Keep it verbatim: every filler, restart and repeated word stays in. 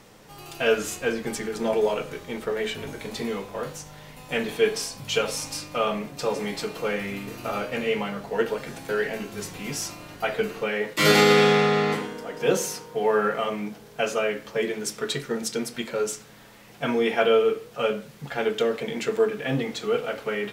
as, as you can see, there's not a lot of information in the continuo parts, and if it just um, tells me to play uh, an A minor chord, like at the very end of this piece, I could play like this, or um, as I played in this particular instance, because Emily had a, a kind of dark and introverted ending to it, I played